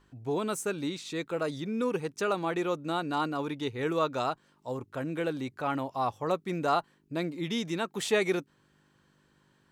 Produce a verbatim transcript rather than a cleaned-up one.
ಬೋನಸ್ಸಲ್ಲಿ ಶೇಕಡ ಇನ್ನೂರ್ ಹೆಚ್ಚಳ ಮಾಡಿರೋದ್ನ ನಾನ್ ಅವ್ರಿಗೆ ಹೇಳ್ವಾಗ ಅವ್ರ್ ಕಣ್ಗಳಲ್ಲಿ ಕಾಣೋ ಆ ಹೊಳಪಿಂದ ನಂಗ್ ಇಡೀ ದಿನ ಖುಷಿಯಾಗಿರತ್ತೆ.